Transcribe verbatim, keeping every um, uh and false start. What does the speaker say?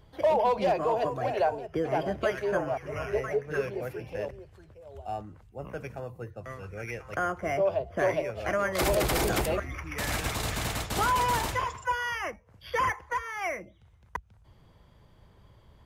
Oh, oh yeah, go ahead and point it at me. Dude, I just like some... Um, once I become a police officer, do I get like... Oh, okay. Go ahead. Sorry. Go ahead. I don't want to... Oh, shots fired! Shots fired!